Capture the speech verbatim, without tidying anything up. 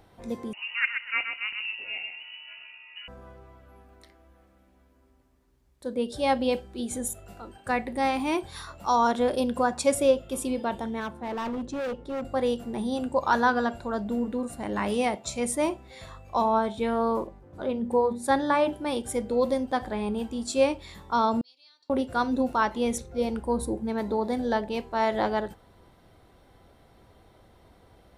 Lipi. तो देखिए अब ये पीसेस कट गए हैं और इनको अच्छे से किसी भी बर्तन में आप फैला लीजिए, एक के ऊपर एक नहीं, इनको अलग अलग थोड़ा दूर दूर फैलाइए अच्छे से और इनको सनलाइट में एक से दो दिन तक रहने दीजिए। मेरे यहाँ थोड़ी कम धूप आती है इसलिए इनको सूखने में दो दिन लगे, पर अगर